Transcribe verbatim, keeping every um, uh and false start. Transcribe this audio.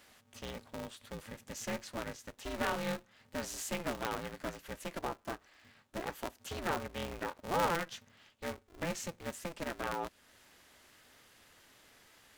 t equals two hundred fifty-six. What is the t value? There's a single value, because if you think about the, the f of t value being that large, you're basically thinking about